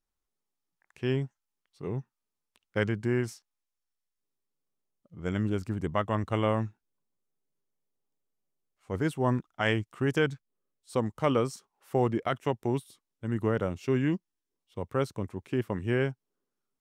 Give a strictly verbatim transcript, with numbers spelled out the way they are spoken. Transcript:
Okay, so edit this. Then let me just give it a background color. For this one, I created some colors for the actual post. Let me go ahead and show you. So I'll press control K from here.